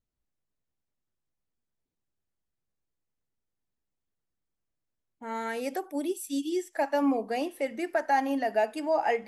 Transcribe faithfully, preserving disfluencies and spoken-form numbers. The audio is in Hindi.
हाँ, ये तो पूरी सीरीज खत्म हो गई फिर भी पता नहीं लगा कि वो